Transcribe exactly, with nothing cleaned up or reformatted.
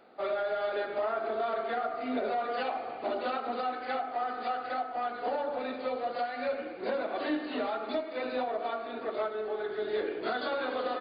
पांच हजार क्या, तीन हजार क्या, पचास हजार क्या, पांच लाख क्या, पांच और फरिश्तों को बताएंगे मेरे हबीब की आदमत के लिए और बातिल प्रकार बोले के लिए।